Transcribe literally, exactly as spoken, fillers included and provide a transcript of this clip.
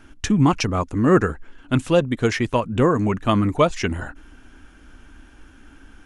too much about the murder, and fled because she thought Durham would come and question her.